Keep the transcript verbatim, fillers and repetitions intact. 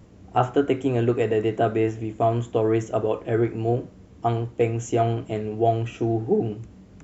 after taking a look at the database we found stories about Eric Moo Ang Peng Siong and Wong Shu Hoong